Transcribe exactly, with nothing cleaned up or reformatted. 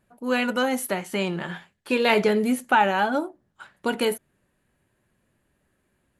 acuerdo de esta escena, que le hayan disparado, porque es-